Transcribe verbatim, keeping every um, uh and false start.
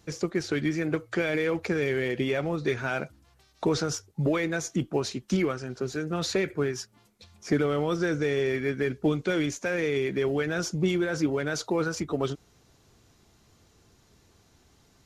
esto que estoy diciendo, creo que deberíamos dejar cosas buenas y positivas. Entonces, no sé, pues, si lo vemos desde, desde el punto de vista de, de buenas vibras y buenas cosas, y como es